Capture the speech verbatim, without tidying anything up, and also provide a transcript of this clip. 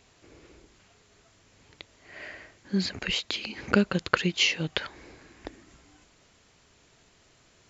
запусти как открыть счет